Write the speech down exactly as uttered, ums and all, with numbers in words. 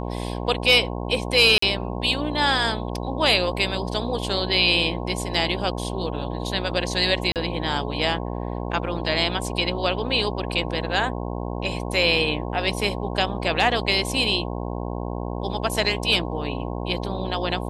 Porque este vi una, un juego que me gustó mucho de, de escenarios absurdos. Entonces me pareció divertido. Dije, nada, voy a, a preguntarle a Emma si quiere jugar conmigo, porque en verdad, este, a veces buscamos qué hablar o qué decir y cómo pasar el tiempo. Y, y esto es una buena